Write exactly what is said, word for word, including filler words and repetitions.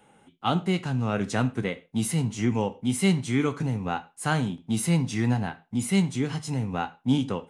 安定感のあるジャンプでにせんじゅうご、にせんじゅうろくねんはさんい、にせんじゅうなな、にせんじゅうはちねんはにいと